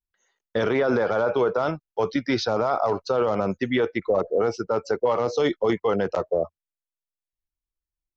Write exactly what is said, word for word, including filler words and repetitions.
Herrialde garatuetan, otitisa da haurtzaroan antibiotikoak errezetatzeko arrazoi ohikoenetakoa.